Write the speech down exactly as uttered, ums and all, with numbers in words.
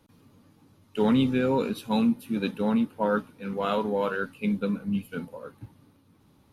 Dorneyville is home to the Dorney Park and WildWater Kingdom amusement park.